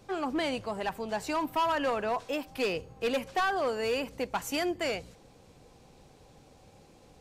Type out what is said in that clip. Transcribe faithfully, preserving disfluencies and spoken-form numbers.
Los médicos de la Fundación Favaloro es que el estado de este paciente